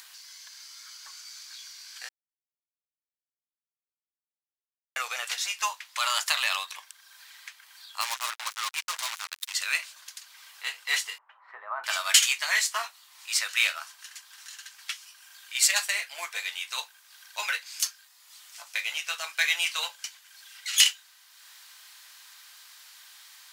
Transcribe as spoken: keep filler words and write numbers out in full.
Lo que necesito para adaptarle al otro. Vamos a ver cómo se lo quito, vamos a ver si se ve. Este se levanta la varillita esta y se pliega. Y se hace muy pequeñito. Hombre, tan pequeñito, tan pequeñito.